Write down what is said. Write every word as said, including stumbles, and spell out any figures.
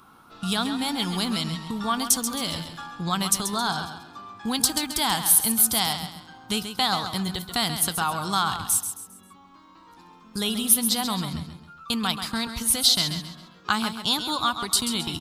Young men and women who wanted to live, wanted to love, went to their deaths instead. They fell in the defense of our lives. Ladies and gentlemen, in my current position, I have ample opportunity